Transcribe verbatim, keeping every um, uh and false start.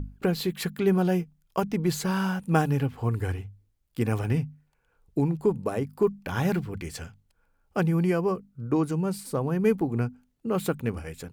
प्रशिक्षकले मलाई अति बिस्वाद मानेर फोन गरे किनभने उनको बाइकको टायर फुटेछ अनि उनी अब डोजोमा समयमै पुग्न नसक्ने भएछन्।